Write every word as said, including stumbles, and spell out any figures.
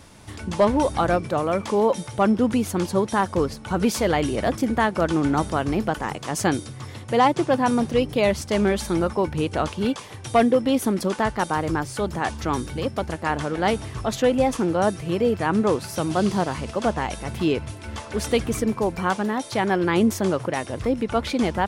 बहु अरब डलरको पनडुब्बी सम्झौताको भविष्यलाई लिएर चिन्ता गर्नु नपर्ने बताएका छन्। बेलायती प्रधानमन्त्री केयर स्टेमरसँगको भेट अघि पनडुब्बी सम्झौताका बारेमा सोध्दा ट्रम्पले पत्रकारहरूलाई अस्ट्रेलियासँग धेरै राम्रो सम्बन्ध रहेको बताएका थिए। उस्तै किसिमको भावना च्यानल नाइनसँग कुरा गर्दै विपक्षी नेता